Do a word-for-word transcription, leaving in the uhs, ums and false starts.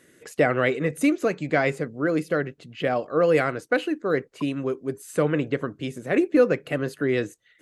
down right. And it seems like you guys have really started to gel early on, especially for a team with, with so many different pieces. How do you feel the chemistry has